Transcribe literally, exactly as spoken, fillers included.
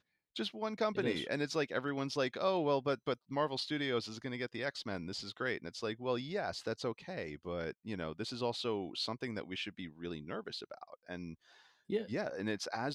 Just one company. And it's like everyone's like, oh, well, but but Marvel Studios is going to get the X-Men. This is great. And it's like, well, yes, that's okay. But, you know, this is also something that we should be really nervous about. And yeah, yeah and it's as